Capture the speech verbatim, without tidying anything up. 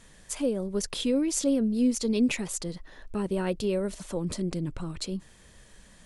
Hale was curiously amused and interested by the idea of the Thornton dinner party.